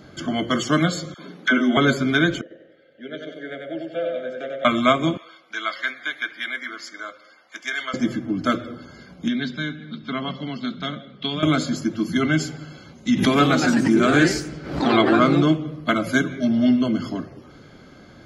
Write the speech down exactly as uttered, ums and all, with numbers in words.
como personas, pero iguales en derechos. Y una sociedad justa ha de estar al lado de la gente que tiene diversidad, que tiene más dificultad. Y en este trabajo hemos de estar todas las instituciones y todas las entidades colaborando para hacer un mundo mejor.